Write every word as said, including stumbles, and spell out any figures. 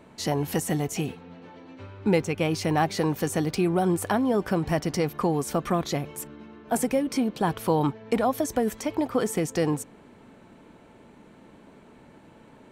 Facility. Mitigation Action Facility runs annual competitive calls for projects. As a go-to platform, it offers both technical assistance